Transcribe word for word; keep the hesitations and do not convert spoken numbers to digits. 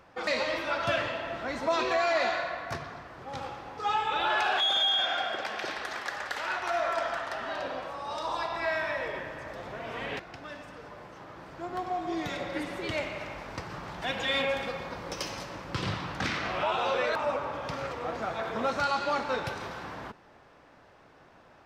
Nice, Monty! Nu lăsa la poartă!